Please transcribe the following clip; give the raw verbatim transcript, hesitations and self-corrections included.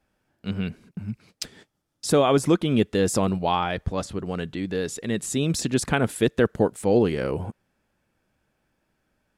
Mm-hmm. Mm-hmm. So I was looking at this on why Plus would want to do this, and it seems to just kind of fit their portfolio.